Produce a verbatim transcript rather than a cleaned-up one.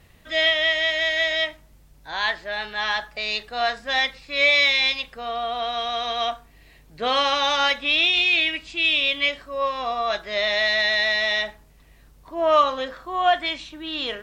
А женатий козаченько до дівчини ходе. Коли ходиш вірно,